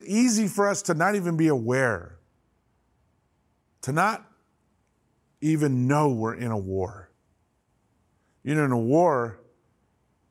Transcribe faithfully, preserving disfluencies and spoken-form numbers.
easy for us to not even be aware, to not even know we're in a war. You know, in a war,